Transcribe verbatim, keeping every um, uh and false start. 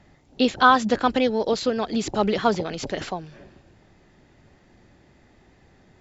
If asked, the company will also not list public housing on its platform.